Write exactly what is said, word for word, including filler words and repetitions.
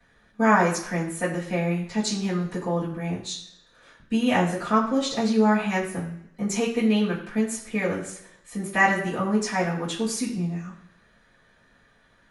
"Rise, Prince," said the fairy, touching him with the golden branch. "Be as accomplished as you are handsome, and take the name of Prince Peerless, since that is the only title which will suit you now."